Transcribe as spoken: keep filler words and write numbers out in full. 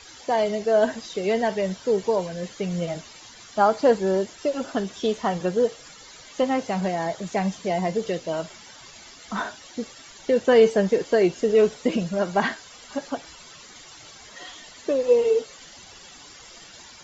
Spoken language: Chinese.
在那个学院那边度过我们的新年，然后确实就很凄惨，可是现在想回来想起来还是觉得啊，就就这一生就这一次就行了吧。对。